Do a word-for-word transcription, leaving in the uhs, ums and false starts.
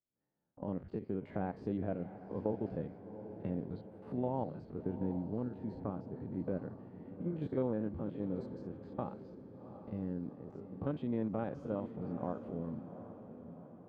on a particular track. Say you had a, a vocal take, and it was flawless, but there's maybe one or two spots that could be better. You can just go in and punch in those specific spots. And it's, punching in by itself was an art form